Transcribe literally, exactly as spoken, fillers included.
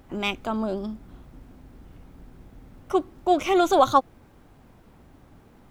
แม็กกับมึงกูกูแค่รู้สึกว่าเขา